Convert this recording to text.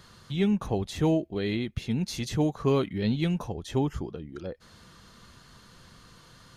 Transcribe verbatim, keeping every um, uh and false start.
鹰口鳅为平鳍鳅科原鹰口鳅属的鱼类。